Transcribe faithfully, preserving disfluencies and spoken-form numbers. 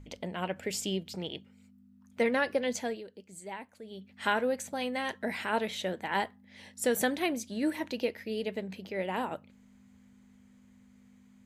and not a perceived need. They're not going to tell you exactly how to explain that or how to show that. So sometimes you have to get creative and figure it out.